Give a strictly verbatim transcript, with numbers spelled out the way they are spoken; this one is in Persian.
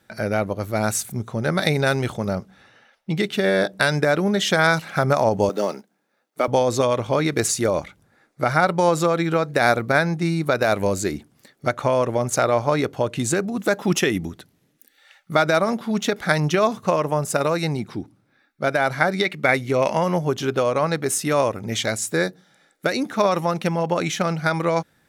در واقع وصف میکنه، من عیناً میخونم. میگه که اندرون شهر همه آبادان و بازارهای بسیار و هر بازاری را دربندی و دروازه‌ای و کاروانسراهای پاکیزه بود و کوچه‌ای بود و در آن کوچه پنجاه کاروانسرای نیکو و در هر یک بیاعان و حجرداران بسیار نشسته و این کاروان که ما با ایشان همراه